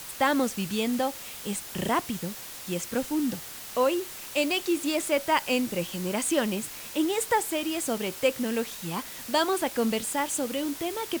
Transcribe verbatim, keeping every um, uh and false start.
estamos viviendo es rápido y es profundo. Hoy, en X Y Z Entre Generaciones, en esta serie sobre tecnología, vamos a conversar sobre un tema que